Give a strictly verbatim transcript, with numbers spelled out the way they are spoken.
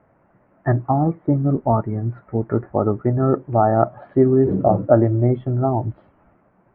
An all-female audience voted for the winner via a series of elimination rounds.